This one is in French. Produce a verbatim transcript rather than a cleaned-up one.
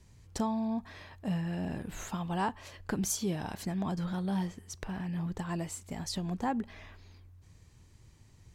temps, enfin euh, voilà, comme si euh, finalement adorer Allah subhanahu wa ta'ala c'était insurmontable.